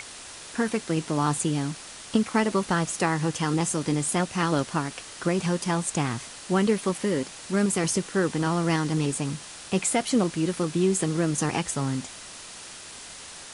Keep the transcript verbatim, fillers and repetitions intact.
Perfectly Palacio. Incredible five-star hotel nestled in a Sao Paulo park, great hotel staff, wonderful food, rooms are superb and all around amazing. Exceptional beautiful views and rooms are excellent.